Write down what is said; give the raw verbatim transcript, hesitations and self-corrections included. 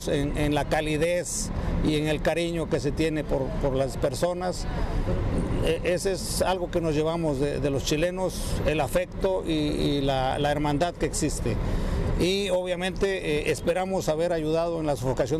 En, en la calidez y en el cariño que se tiene por, por las personas. Ese es algo que nos llevamos de, de los chilenos, el afecto y, y la, la hermandad que existe. Y obviamente eh, esperamos haber ayudado en la sofocación